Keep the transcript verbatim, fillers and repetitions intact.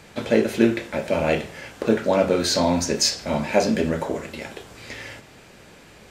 I play the flute, I thought I'd put one of those songs that um, hasn't been recorded yet.